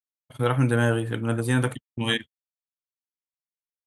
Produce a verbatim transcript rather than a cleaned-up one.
راح من دماغي ابن الذين ده كان اسمه ايه؟